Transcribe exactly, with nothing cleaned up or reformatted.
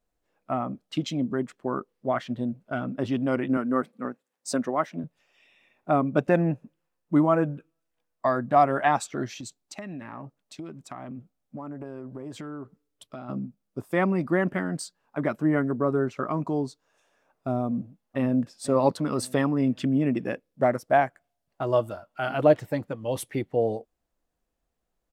um, teaching in Bridgeport, Washington, um, as you'd noted, you know, North, North Central Washington. Um, but then we wanted our daughter, Aster, she's ten now, two at the time, wanted to raise her um, with family, grandparents. I've got three younger brothers, her uncles. Um, and so ultimately it was family and community that brought us back. I love that. I'd like to think that most people